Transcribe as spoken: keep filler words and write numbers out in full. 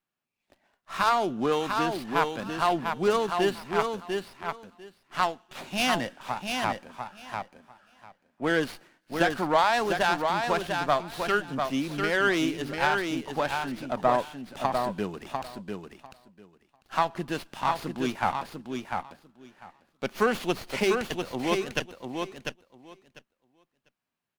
How will How this will happen? This How happen? will How this will happen? this happen? How can How it ha- can happen? It ha- happen? Whereas, Whereas Zechariah was Zechariah asking questions was about questions certainty, about Mary is Mary asking is questions, asking about, questions possibility. about possibility. How could this possibly happen? Possibly happen? But first, let's take first, let's a look at the, a look at the